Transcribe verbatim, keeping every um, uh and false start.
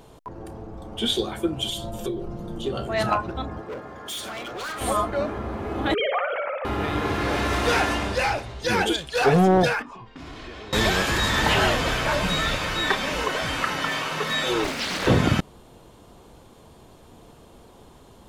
Just laughing, just thought, you know, what's happening? Just laughing. Yes, yes, yes, just, yes, oh. yes.